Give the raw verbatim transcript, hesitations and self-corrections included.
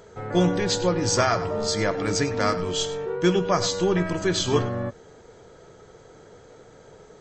contextualizados e apresentados pelo pastor e professor